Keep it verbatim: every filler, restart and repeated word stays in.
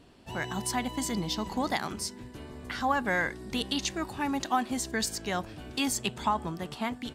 were outside of his initial cooldowns. However, the H P requirement on his first skill is a problem that can't be